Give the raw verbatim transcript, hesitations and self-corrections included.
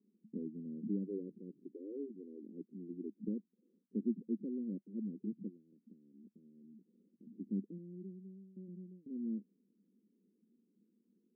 So, you know, whoever else wants to go, you know, I can lead a trip. Because it's, it's a lot of, I'm like, it's a lot of fun. And, and she's like, oh, I don't know, I don't know. And I'm like,